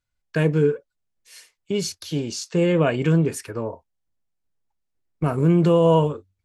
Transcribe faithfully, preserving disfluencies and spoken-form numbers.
だいぶ意識してはいるんですけど、まあ運動